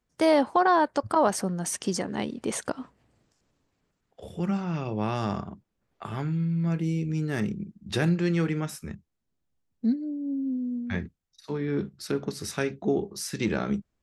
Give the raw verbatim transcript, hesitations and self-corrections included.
で、ホラーとかはそんな好きじゃないですか？ホラーは、あんまり見ない、ジャンルによりますね。うーん。はい。そういう、それこそサイコスリラーみ